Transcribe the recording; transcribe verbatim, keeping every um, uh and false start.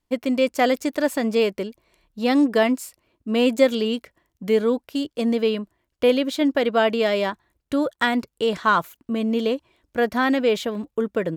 അദ്ദേഹത്തിന്റെ ചലച്ചിത്ര സഞ്ചയത്തിൽ young guns, major league, the rookie എന്നിവയും ടെലിവിഷൻ പരിപാടിയായ ടു ആൻഡ് എ ഹാഫ് മെന്നിലെ പ്രധാന വേഷവും ഉൾപ്പെടുന്നു.